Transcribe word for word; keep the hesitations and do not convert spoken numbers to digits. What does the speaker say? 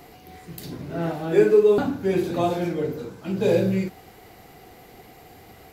ఏదో పేస్ట్ కాలుగని పెడతారు అంటే మీ